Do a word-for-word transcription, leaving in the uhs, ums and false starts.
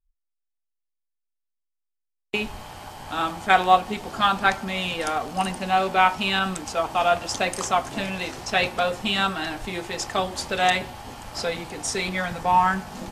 Um, I've had a lot of people contact me uh, wanting to know about him, and so I thought I'd just take this opportunity to take both him and a few of his colts today so you can see here in the barn.